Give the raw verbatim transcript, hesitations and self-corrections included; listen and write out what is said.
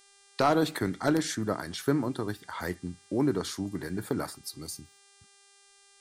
Dadurch können alle Schüler einen Schwimmunterricht erhalten, ohne das Schulgelände verlassen zu müssen.